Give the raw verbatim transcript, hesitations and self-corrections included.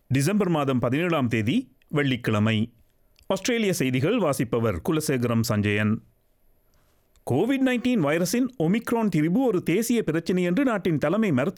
December மாதம் பதினேழாம் தேதி வெள்ளிக்கிழமை. ஆஸ்திரேலிய செய்திகள் வாசிப்பவர் குலசேகரம் சஞ்சயன். கோவிட் நைன்டீன் வைரஸின் ஒமிக்ரான் திரிபு ஒரு தேசிய பிரச்சினை என்று நாட்டின் தலைமை மருத்துவ